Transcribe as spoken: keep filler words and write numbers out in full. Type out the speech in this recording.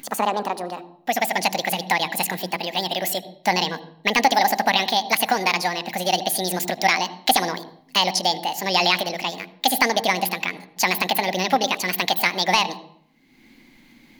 si possa realmente raggiungere. Poi su questo concetto di cos'è vittoria, cos'è sconfitta per gli ucraini e per i russi torneremo, ma intanto ti volevo sottoporre anche la seconda ragione, per così dire, di pessimismo strutturale, che siamo noi. È l'Occidente, sono gli alleati dell'Ucraina, che si stanno obiettivamente stancando. C'è una stanchezza nell'opinione pubblica, c'è una stanchezza nei governi.